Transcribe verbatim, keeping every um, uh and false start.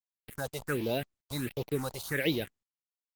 رئاسة الدولة من الحكومة الشرعية.